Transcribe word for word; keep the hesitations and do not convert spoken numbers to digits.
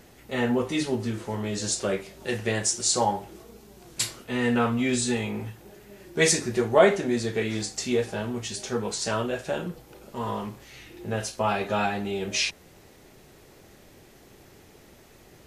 And what these will do for me is just like advance the song. And I'm using, basically to write the music I use T F M, which is Turbo Sound F M, um, and that's by a guy named